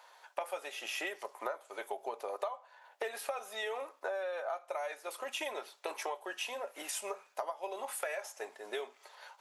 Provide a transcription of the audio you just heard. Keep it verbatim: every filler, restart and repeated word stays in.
para fazer xixi, pra, né, pra fazer cocô, tal, tal, eles faziam é, atrás das cortinas. Então tinha uma cortina e isso tava rolando festa, entendeu?